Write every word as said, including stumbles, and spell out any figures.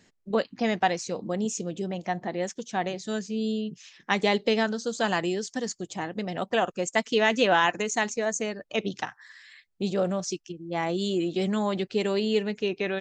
bue- que me pareció buenísimo. Yo me encantaría escuchar eso así, allá él pegando sus alaridos para escuchar, me imagino que la orquesta que iba a llevar de salsa iba a ser épica. Y yo no, si quería ir, y yo no, yo quiero irme, que quiero